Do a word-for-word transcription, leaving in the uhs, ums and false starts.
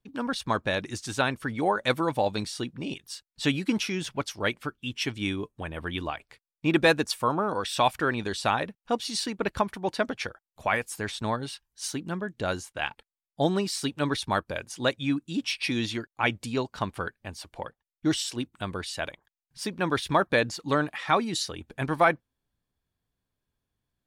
Sleep Number Smart Bed is designed for your ever-evolving sleep needs, so you can choose what's right for each of you whenever you like. Need a bed that's firmer or softer on either side? Helps you sleep at a comfortable temperature. Quiets their snores? Sleep Number does that. Only Sleep Number Smart Beds let you each choose your ideal comfort and support, your Sleep Number setting. Sleep Number Smart Beds learn how you sleep and provide